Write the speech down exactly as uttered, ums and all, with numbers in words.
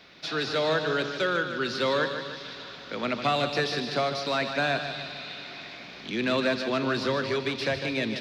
resort or a third resort, but when a politician talks like that, you know that's one resort he'll be checking into.